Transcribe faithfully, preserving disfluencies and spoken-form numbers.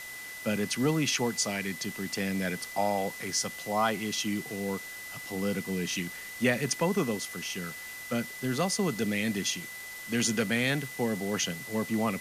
But it's really short-sighted to pretend that it's all a supply issue or a political issue. Yeah, it's both of those for sure, but there's also a demand issue. There's a demand for abortion, or if you want to